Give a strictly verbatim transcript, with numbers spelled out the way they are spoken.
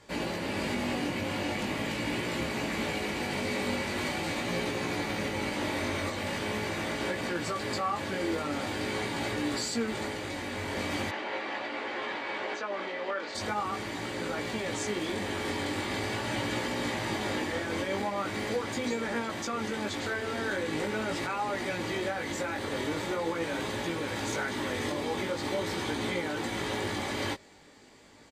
Victor's up top in, uh, in the suit, telling me where to stop because I can't see. And they want fourteen and a half tons in this trailer, and who knows how are you going to do that exactly. There's no way to do it exactly, but we'll get as close as we can.